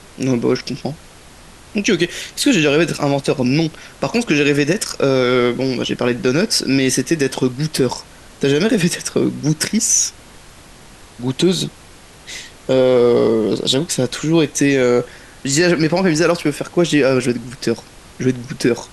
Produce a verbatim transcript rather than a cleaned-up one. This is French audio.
Non, bah ouais, je comprends. Ok, ok. Est-ce que j'ai déjà rêvé d'être inventeur? Non. Par contre, ce que j'ai rêvé d'être, euh, bon, bah, j'ai parlé de donuts, mais c'était d'être goûteur. T'as jamais rêvé d'être goûtrice? Goûteuse? Euh, j'avoue que ça a toujours été. euh, je disais à- mes parents ils me disaient alors tu veux faire quoi? Je dis ah, je vais être goûteur. Je vais être goûteur.